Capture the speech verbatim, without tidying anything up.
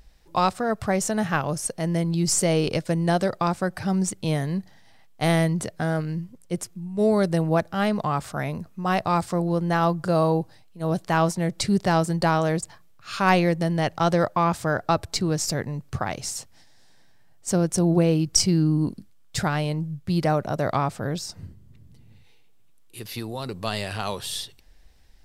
offer a price on a house, and then you say if another offer comes in and um, it's more than what I'm offering, my offer will now go, you know, a thousand or two thousand dollars higher than that other offer up to a certain price. So it's a way to try and beat out other offers. If you want to buy a house